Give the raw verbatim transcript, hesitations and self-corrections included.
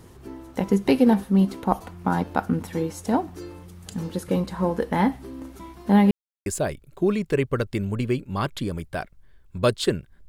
That is big enough for me to pop my button through still. I'm just going to hold it there. Then I Desai கூலி திரைப்படத்தின் முடிவை மாற்றியமைத்தார். பச்சன்